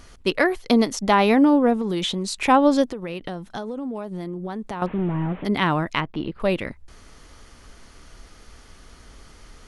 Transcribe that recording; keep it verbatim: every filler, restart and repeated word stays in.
The Earth in its diurnal revolutions travels at the rate of a little more than one thousand miles an hour at the equator.